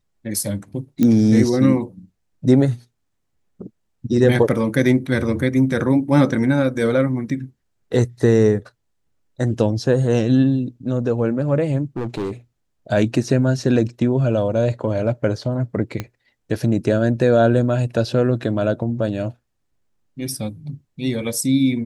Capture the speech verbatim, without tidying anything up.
exacto. Y Y si, bueno, dime, y de me, por, perdón que te, in- perdón que te interrumpo. Bueno, termina de hablar un momentito. este, entonces él nos dejó el mejor ejemplo que hay que ser más selectivos a la hora de escoger a las personas porque definitivamente vale más estar solo que mal acompañado. Exacto. Y ahora sí.